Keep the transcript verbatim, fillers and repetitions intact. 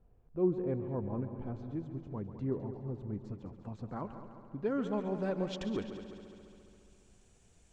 Those enharmonic passages which my dear uncle has made such a fuss about, there is not all that much to it.